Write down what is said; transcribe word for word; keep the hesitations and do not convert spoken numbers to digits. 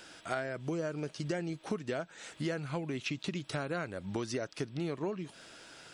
ئایا بۆ یارمەتیدانی کوردە یان هەوڵێکی تری تارانە بۆ زیادکردنی ڕۆڵی